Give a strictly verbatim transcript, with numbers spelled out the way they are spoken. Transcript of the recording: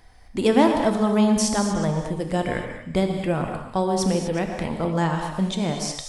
The event of Lorraine stumbling through the gutter, dead drunk, always made the rectangle laugh and jest.